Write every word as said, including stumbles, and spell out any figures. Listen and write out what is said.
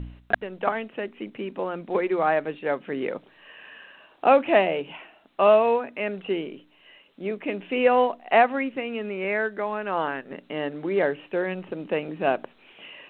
and darn sexy people, and boy, do I have a show for you. Okay, O M G. You can feel everything in the air going on, and we are stirring some things up.